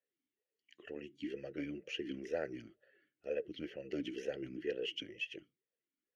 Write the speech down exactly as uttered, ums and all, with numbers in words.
Króliki wymagają przywiązania, ale potrafią dać w zamian wiele szczęścia.